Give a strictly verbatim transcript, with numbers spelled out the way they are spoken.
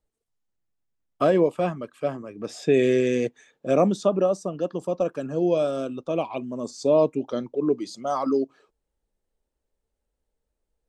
ايوه فاهمك فاهمك بس آه، رامي صبري اصلا جات له فتره كان هو اللي طالع على المنصات وكان كله بيسمع له.